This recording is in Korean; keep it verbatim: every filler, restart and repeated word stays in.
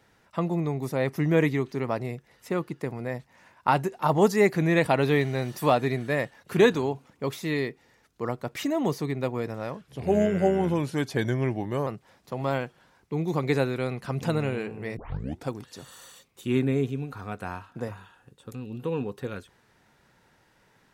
한국 농구사의 불멸의 기록들을 많이 세웠기 때문에 아드, 아버지의 그늘에 가려져 있는 두 아들인데 그래도 역시 뭐랄까 피는 못 속인다고 해야 되나요? 허웅, 허웅 선수의 재능을 보면 정말 농구 관계자들은 감탄을 음... 못하고 있죠. 디엔에이의 힘은 강하다. 네. 아, 저는 운동을 못 해가지고